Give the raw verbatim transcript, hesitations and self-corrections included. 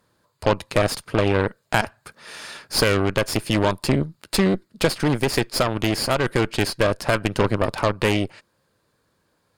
podcast player app. So that's if you want to to just revisit some of these other coaches that have been talking about how they